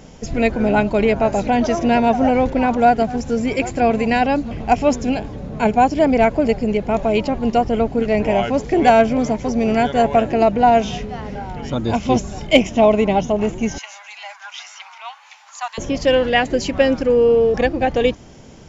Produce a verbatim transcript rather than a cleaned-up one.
Spune cu melancolie Papa Francesc, noi am avut noroc, n-a plouat, a fost o zi extraordinară, a fost un al patrulea miracol de când e Papa aici, în toate locurile în care a fost, când a ajuns a fost minunată, parcă la Blaj a fost extraordinar, s-au deschis cerurile pur și simplu. S-au deschis cerurile astăzi și pentru greco-catolici.